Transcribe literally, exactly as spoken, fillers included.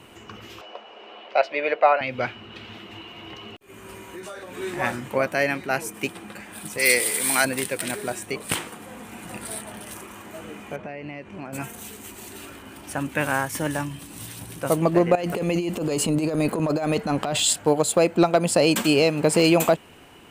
Tapos bibili pa ako ng iba. Ayan, kuha tayo ng plastic. Kasi yung mga ano dito pina-plastic. Kuha tayo na itong ano. Isang peraso lang. Pag magbabayad kami dito guys, hindi kami kumagamit ng cash. Focus swipe lang kami sa A T M. Kasi yung cash